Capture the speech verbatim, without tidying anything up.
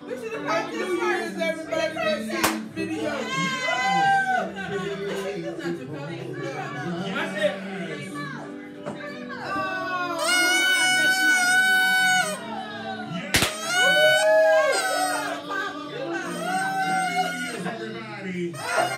Happy New Year's, everybody that sees this video. That's it. Everybody.